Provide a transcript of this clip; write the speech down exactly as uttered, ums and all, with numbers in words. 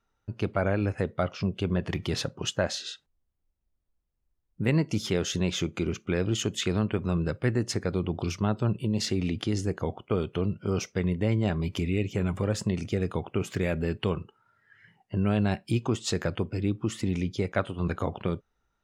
και παράλληλα θα υπάρξουν και μετρικές αποστάσεις. Δεν είναι τυχαίο, συνέχισε ο κύριος Πλεύρης, ότι σχεδόν το εβδομήντα πέντε τοις εκατό των κρουσμάτων είναι σε ηλικίες δεκαοκτώ ετών έως πενήντα εννιά, με κυρίαρχη αναφορά στην ηλικία δεκαοκτώ έως τριάντα ετών, ενώ ένα είκοσι τοις εκατό περίπου στην ηλικία κάτω των δεκαοκτώ ετών.